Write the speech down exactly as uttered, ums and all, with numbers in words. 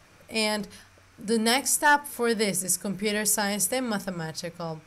And the next step for this is computer science and mathematical.